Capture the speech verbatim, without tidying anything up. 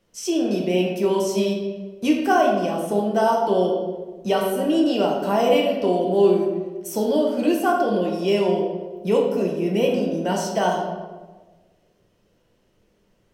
真に勉強し、愉快に遊んだ後、休みには帰れると思うそのふるさとの家をよく夢に見ました。